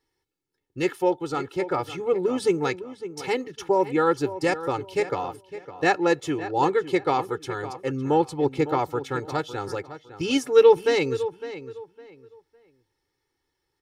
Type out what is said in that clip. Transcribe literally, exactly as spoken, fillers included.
Nick Folk was on kickoffs. You were losing like ten to twelve yards of depth on kickoff. That led to longer kickoff returns and multiple kickoff return touchdowns. Like these little things